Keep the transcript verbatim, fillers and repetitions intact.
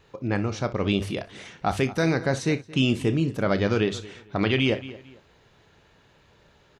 na nosa provincia. Afectan a case quince mil traballadores, a maioría